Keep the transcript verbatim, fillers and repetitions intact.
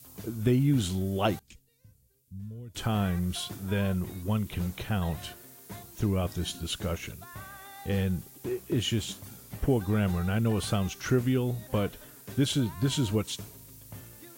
they use like more times than one can count throughout this discussion. And it's just poor grammar. And I know it sounds trivial, but this is this is what's